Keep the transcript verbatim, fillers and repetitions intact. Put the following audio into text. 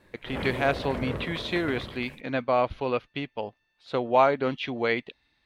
likely to hassle me too seriously in a bar full of people, so why don't you wait